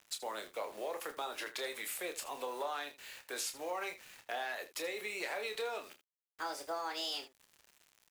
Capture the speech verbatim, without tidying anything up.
This morning we've got Waterford manager Davy Fitz on the line this morning. Uh, Davy, how you doing? How's it going, Ian?